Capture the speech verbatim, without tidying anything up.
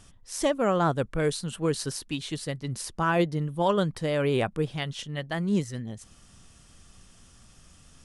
Several other persons were suspicious and inspired involuntary apprehension and uneasiness.